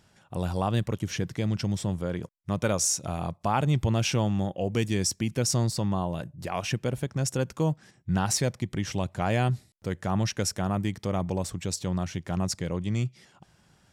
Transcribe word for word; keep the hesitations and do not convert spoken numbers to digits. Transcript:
ale hlavne proti všetkému, čomu som veril. No a teraz, pár dní po našom obede s Petersom som mal ďalšie perfektné stretko. Na sviatky prišla Kaja, to je kamoška z Kanady, ktorá bola súčasťou našej kanadskej rodiny.